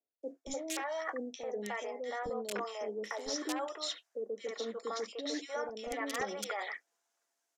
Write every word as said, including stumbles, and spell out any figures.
estaba emparentado con el Allosaurus, pero su constitución era más liviana.